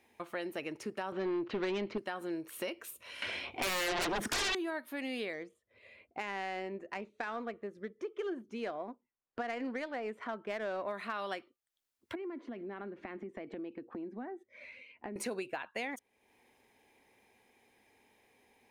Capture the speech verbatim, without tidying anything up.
Friends like in two thousand to ring in two thousand six, and let's go to New York for New Year's. And I found like this ridiculous deal, but I didn't realize how ghetto or how like pretty much like not on the fancy side Jamaica Queens was until we got there.